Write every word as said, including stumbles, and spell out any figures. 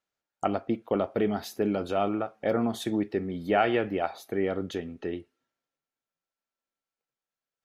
Alla piccola prima stella gialla erano seguite migliaia di astri argentei.